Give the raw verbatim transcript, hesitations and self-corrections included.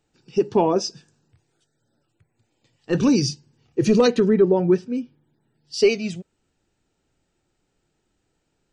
hit pause. And please, if you'd like to read along with me, say these words.